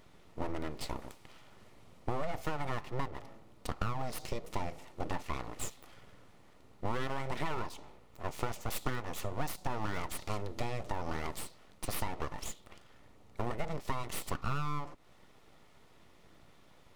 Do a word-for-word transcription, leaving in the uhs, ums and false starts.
women and children. We're reaffirming our commitment to always keep faith with their families. We're honoring the heroism of first responders who risked their lives and gave their lives to save others. And we're giving thanks to all